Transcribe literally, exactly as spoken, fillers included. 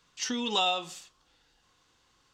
true love